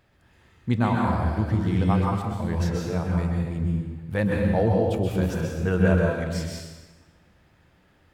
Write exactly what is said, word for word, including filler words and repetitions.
Mit navn er Lukas Jæle Rasmussen, og jeg sidder der med min ven og trofaste medvært Niels.